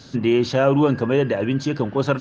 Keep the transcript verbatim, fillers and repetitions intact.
da ya sha ruwan kamar yadda abinci yakan kosar